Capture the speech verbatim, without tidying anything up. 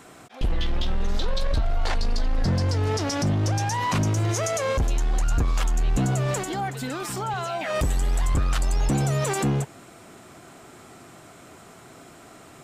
You're too slow.